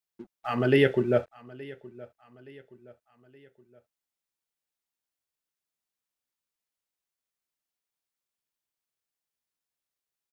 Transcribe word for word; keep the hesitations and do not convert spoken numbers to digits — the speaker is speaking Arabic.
عملية كلّها، عملية كلّها، عملية كلّها، عملية كلّها.